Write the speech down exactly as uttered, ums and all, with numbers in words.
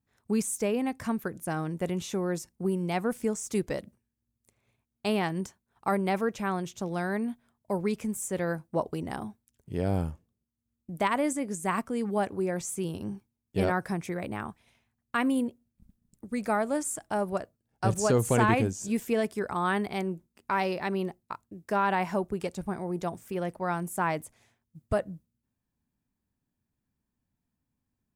We stay in a comfort zone that ensures we never feel stupid and are never challenged to learn or reconsider what we know. Yeah. That is exactly what we are seeing yep. in our country right now. I mean, regardless of what of it's what so side you feel like you're on, and I, I mean, God, I hope we get to a point where we don't feel like we're on sides, but